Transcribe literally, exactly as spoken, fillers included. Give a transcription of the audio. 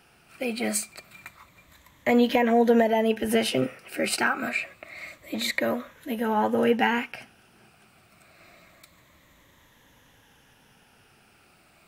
They just, and you can hold them at any position for stop motion. They just go, they go all the way back.